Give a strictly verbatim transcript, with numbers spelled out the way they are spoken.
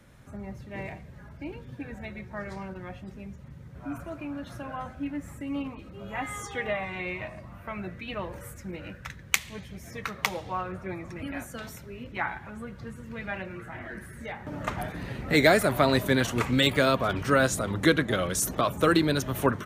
Yesterday, I think he was maybe part of one of the Russian teams. He spoke English so well. He was singing Yesterday from the Beatles to me, which was super cool while I was doing his makeup. He was so sweet. Yeah, I was like, this is way better than silence. Yeah. Hey guys, I'm finally finished with makeup. I'm dressed. I'm good to go. It's about thirty minutes before the